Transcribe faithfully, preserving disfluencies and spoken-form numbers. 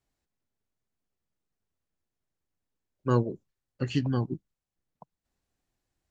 موجود. أكيد موجود.